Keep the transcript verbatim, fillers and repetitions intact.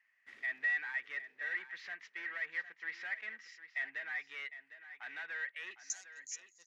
and then I get thirty percent speed right here for three seconds, and then I get another eight seconds